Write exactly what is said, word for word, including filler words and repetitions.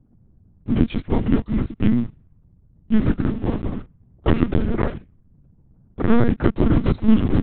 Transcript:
Вячеслав лег на спину и закрыл глаза, ожидая рай. Рай, который заслуживает